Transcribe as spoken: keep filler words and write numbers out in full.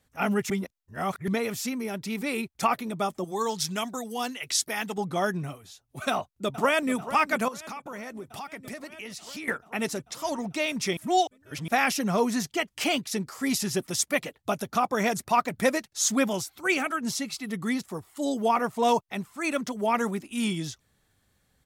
I'm Rich Green. You may have seen me on T V talking about the world's number one expandable garden hose. Well, the brand new Pocket Hose Copperhead with Pocket Pivot is here, and it's a total game changer. Fashion hoses get kinks and creases at the spigot, but the Copperhead's Pocket Pivot swivels three hundred sixty degrees for full water flow and freedom to water with ease.